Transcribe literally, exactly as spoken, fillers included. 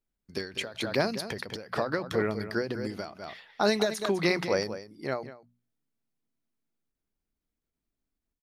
their tractor guns, pick up that cargo, put it on the grid, and move out. I think that's cool gameplay. You know.